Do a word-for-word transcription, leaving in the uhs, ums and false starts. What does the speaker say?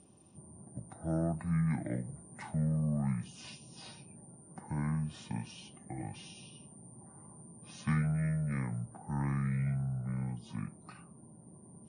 A party of tourists passes us, singing and playing music.